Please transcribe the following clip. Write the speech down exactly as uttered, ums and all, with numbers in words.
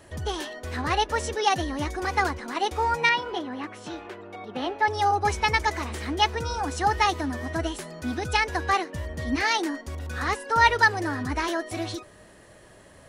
で、タワレコ渋谷で予約またはタワレコオンラインで予約し、イベントに応募した中からさんびゃくにんを招待とのことです。ミブちゃんとパル、ひなあいのファーストアルバムの雨台を釣る日。